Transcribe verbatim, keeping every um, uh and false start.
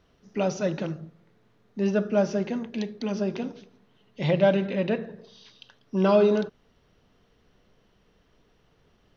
plus icon. This is the plus icon. Click plus icon. A header is added. Now you know